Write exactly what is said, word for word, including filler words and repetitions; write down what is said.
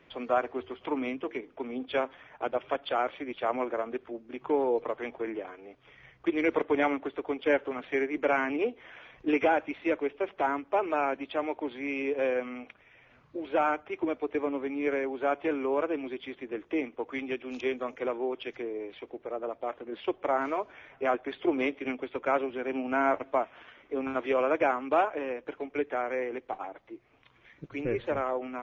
sondare questo strumento che comincia ad affacciarsi, diciamo, al grande pubblico proprio in quegli anni. Quindi noi proponiamo in questo concerto una serie di brani legati sia a questa stampa, ma diciamo così ehm, usati come potevano venire usati allora dai musicisti del tempo, quindi aggiungendo anche la voce che si occuperà dalla parte del soprano e altri strumenti. Noi in questo caso useremo un'arpa e una viola da gamba eh, per completare le parti. Quindi sì, sarà una,